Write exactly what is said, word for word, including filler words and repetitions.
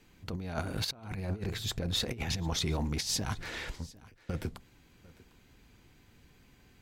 saaria virkistyskäytössä, eihän semmoisia ole missään.